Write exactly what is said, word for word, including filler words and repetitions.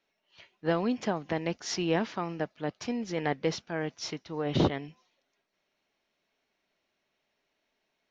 The winter of the next year found the Platins in a desperate situation.